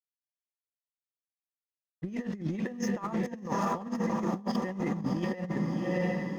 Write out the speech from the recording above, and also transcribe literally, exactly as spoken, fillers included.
Weder die Lebensdaten noch sonstige Umstände im Leben